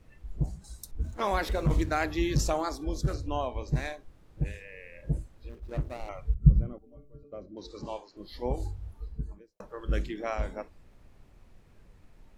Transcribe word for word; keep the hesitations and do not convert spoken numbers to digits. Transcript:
Não, acho que a novidade são as músicas novas, né? É, a gente já está fazendo alguma coisa das músicas novas no show. A turma daqui já, já